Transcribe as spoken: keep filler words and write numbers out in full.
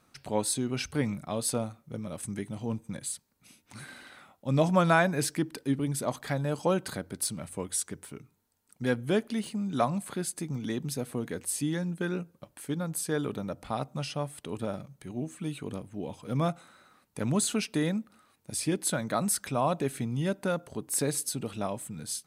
Sprosse überspringen, außer wenn man auf dem Weg nach unten ist. Und nochmal nein, es gibt übrigens auch keine Rolltreppe zum Erfolgsgipfel. Wer wirklichen langfristigen Lebenserfolg erzielen will, ob finanziell oder in der Partnerschaft oder beruflich oder wo auch immer, der muss verstehen, dass hierzu ein ganz klar definierter Prozess zu durchlaufen ist.